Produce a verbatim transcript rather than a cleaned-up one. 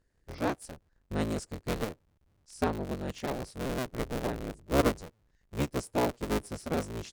задержаться на несколько лет. С самого начала своего пребывания в городе Вита сталкивается с различными